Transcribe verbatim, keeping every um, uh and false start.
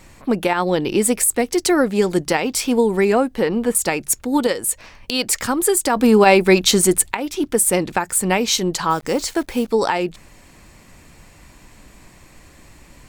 McGowan is expected to reveal the date he will reopen the state's borders. It comes as W A reaches its eighty percent vaccination target for people aged